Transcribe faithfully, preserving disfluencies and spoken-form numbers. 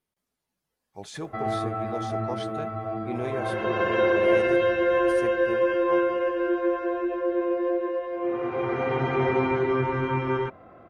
El seu perseguidor s'acosta i no hi ha escapament per a ella excepte a córrer.